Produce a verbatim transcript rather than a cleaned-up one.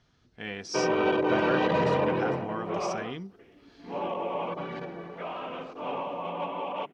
It's uh, better because you can have more of the same.